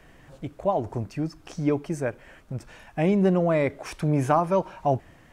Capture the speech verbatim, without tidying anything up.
e qual conteúdo que eu quiser. Portanto, ainda não é customizável ao